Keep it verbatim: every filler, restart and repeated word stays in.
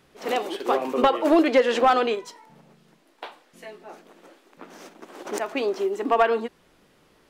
ubundi ugejejwe hano ni iki ndakwinginze mbabara